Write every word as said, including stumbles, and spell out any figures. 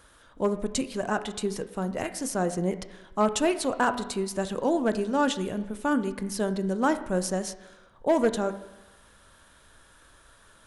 or the particular aptitudes that find exercise in it, are traits or aptitudes that are already largely and profoundly concerned in the life process, or that are